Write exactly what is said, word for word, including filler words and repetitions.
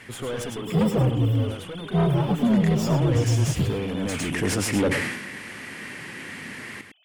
Uso ese porque suena que no existe Netflix, esa sí la